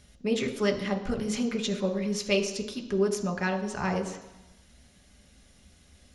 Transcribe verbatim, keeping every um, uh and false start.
Major Flint had put his handkerchief over his face to keep the wood smoke out of his eyes.